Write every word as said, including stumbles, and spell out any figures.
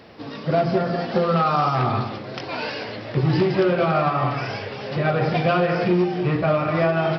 Gracias por la eficiencia de la, de la vecindad de aquí, de esta barriada.